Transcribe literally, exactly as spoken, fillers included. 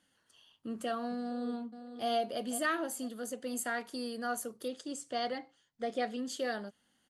Então, é, é bizarro, assim, de você pensar que, nossa, o que que espera daqui a vinte anos?